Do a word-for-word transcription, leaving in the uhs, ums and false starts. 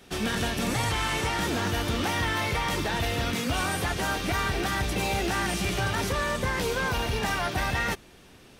まだ止めないでまだ止めないで誰よりも里が待ちに待ちこの正体を今はただ